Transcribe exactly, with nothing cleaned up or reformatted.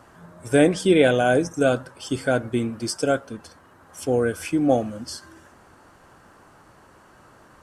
Then he realized that he had been distracted for a few moments.